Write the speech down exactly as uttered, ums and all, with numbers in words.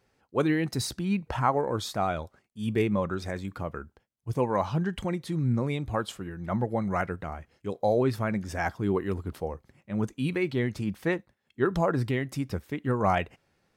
Whether you're into speed, power, or style, eBay Motors has you covered. With over one hundred twenty-two million parts for your number one ride or die, you'll always find exactly what you're looking for. And with eBay Guaranteed Fit, your part is guaranteed to fit your ride.